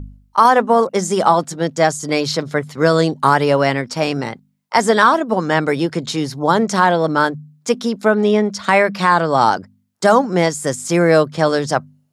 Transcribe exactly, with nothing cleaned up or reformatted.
Audible is the ultimate destination for thrilling audio entertainment. As an Audible member, you could choose one title a month to keep from the entire catalog. Don't miss The Serial Killers of